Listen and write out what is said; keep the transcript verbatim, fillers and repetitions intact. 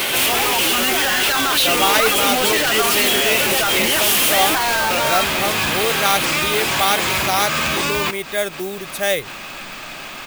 रणथंभौर राष्ट्रीय पार्क सात किलोमीटर दूर छै।